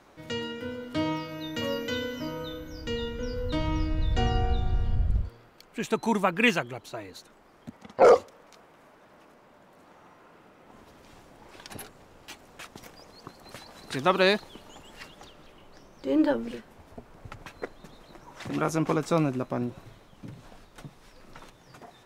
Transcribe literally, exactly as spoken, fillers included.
Przecież to kurwa gryzak dla psa jest. Dzień dobry. Dzień dobry. Tym razem polecony dla pani.